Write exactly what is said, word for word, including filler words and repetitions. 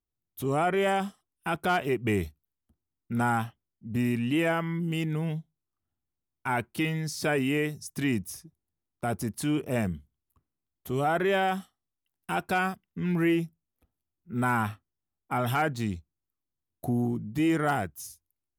Tụgharịa aka ekpe na Bilyaminu Akintsaye Street, thirty-two M. Tụgharịa aka nri na Alhaji Kudirat